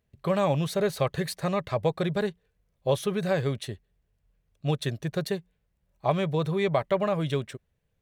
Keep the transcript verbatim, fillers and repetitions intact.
ଠିକଣା ଅନୁସାରେ ସଠିକ୍ ସ୍ଥାନ ଠାବ କରିବାରେ ଅସୁବିଧା ହେଉଛି। ମୁଁ ଚିନ୍ତିତ ଯେ ଆମେ ବୋଧହୁଏ ବାଟବଣା ହୋଇଯାଉଛୁ।